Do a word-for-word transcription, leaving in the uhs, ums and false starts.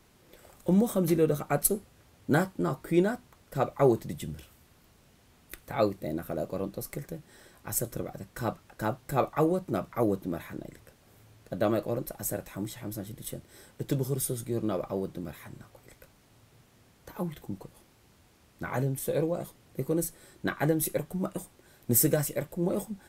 أمو خمزي لو دخ عطو ناتنا كوينات كاب عوت الجمر تعوت نينا خلا كورنثوس كلته عشرة أربعة كاب كاب كاب عوت ناب عوت مرحنا لك قدام كورنثوس عشرة خمسة خمسة شديشن اتبو خرسوس غيرنا بعوت مرحنا كلك تعوتكم كلكم نعلم سعر واخ يكونس نعلم سعركم ما اخ نسقا سعركم ما اخ